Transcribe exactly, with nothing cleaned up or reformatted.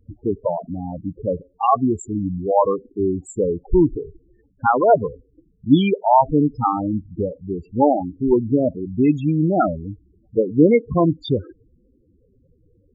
to kick off now because obviously water is so crucial. However, we oftentimes get this wrong. For example, did you know that when it comes to